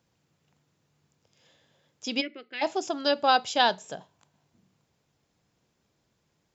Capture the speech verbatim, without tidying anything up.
тебе по кайфу со мной пообщаться